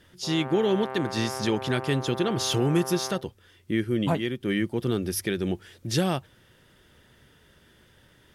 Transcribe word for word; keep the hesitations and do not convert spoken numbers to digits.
日頃をもって事実上沖縄県庁というのは消滅したというふうに言えるということなんですけれども、はい、じゃあ